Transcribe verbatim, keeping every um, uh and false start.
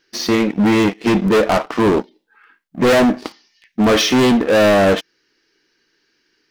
Sync, we hit the approve. Then machine uh,